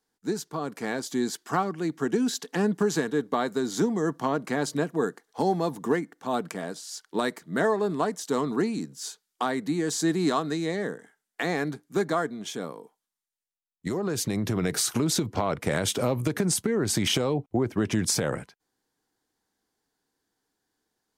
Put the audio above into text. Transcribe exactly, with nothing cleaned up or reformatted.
This podcast is proudly produced and presented by the Zoomer Podcast Network, home of great podcasts like Marilyn Lightstone Reads, Idea City on the Air, and The Garden Show. You're listening to an exclusive podcast of The Conspiracy Show with Richard Syrett.